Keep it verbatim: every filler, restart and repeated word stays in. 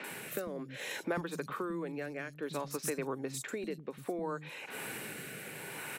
film. Members of the crew and young actors also say they were mistreated before